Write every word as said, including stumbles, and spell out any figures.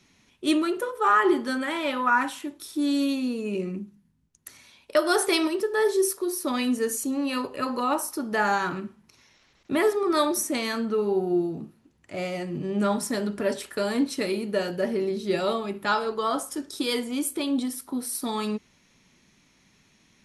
E muito válido, né? Eu acho que eu gostei muito das discussões, assim, eu, eu gosto da. Mesmo não sendo, é, não sendo praticante aí da, da religião e tal, eu gosto que existem discussões